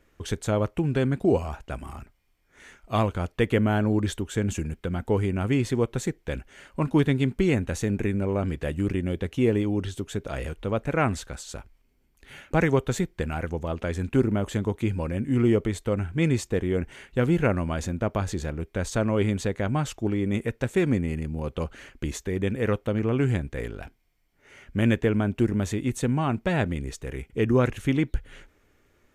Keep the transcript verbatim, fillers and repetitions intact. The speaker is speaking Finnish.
saavat tunteemme kuohahtamaan. Alkaa tekemään uudistuksen synnyttämä kohina viisi vuotta sitten on kuitenkin pientä sen rinnalla, mitä jyrinöitä kieliuudistukset aiheuttavat Ranskassa. Pari vuotta sitten arvovaltaisen tyrmäyksen koki monen yliopiston, ministeriön ja viranomaisen tapa sisällyttää sanoihin sekä maskuliini- että feminiinimuoto pisteiden erottamilla lyhenteillä. Menetelmän tyrmäsi itse maan pääministeri Edouard Philippe